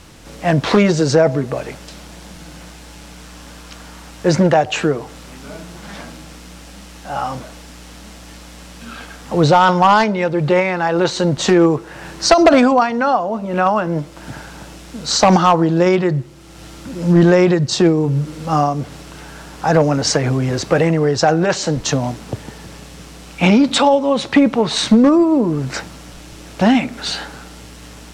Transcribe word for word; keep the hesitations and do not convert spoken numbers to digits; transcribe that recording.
and pleases everybody. Isn't that true? Um, I was online the other day and I listened to somebody who I know, you know, and somehow related related to, um, I don't want to say who he is, but anyways, I listened to him. And he told those people smooth things.